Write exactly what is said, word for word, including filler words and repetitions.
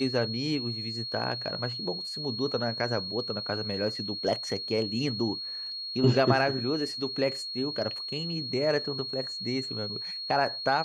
os amigos, de visitar, cara. Mas que bom que tu se mudou, tá na casa boa, tá na casa melhor. Esse duplex aqui é lindo. Que lugar maravilhoso esse duplex teu, cara. Por quem me dera ter um duplex desse, meu amigo. Cara, tá